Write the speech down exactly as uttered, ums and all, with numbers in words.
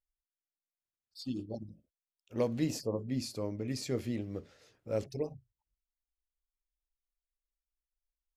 Sì, guarda, l'ho visto, l'ho visto, un bellissimo film. L'altro?